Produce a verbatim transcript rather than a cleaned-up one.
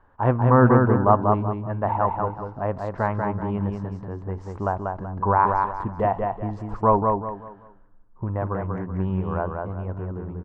I have murdered the lovely and the helpless. I have strangled the innocent as they slept and grasped to death his throat, who never injured me or any other living